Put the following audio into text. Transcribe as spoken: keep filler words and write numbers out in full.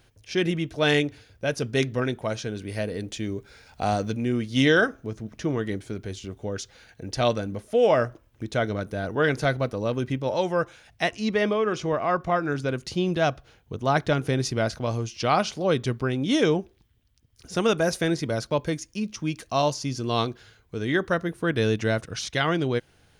Should he be playing? That's a big burning question as we head into uh, the new year with two more games for the Pacers, of course. Until then, before we talk about that, we're going to talk about the lovely people over at eBay Motors, who are our partners that have teamed up with Locked On Fantasy Basketball host Josh Lloyd to bring you some of the best fantasy basketball picks each week all season long. Whether you're prepping for a daily draft or scouring the waiver